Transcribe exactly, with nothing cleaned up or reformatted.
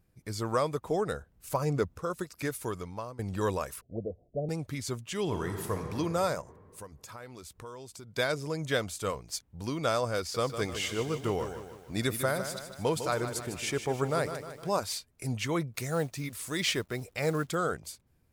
is around the corner. Find the perfect gift for the mom in your life with a stunning piece of jewelry from Blue Nile. From timeless pearls to dazzling gemstones, Blue Nile has something, something she'll adore. Need it fast? fast? Most, Most items can ship overnight. overnight. Plus, enjoy guaranteed free shipping and returns.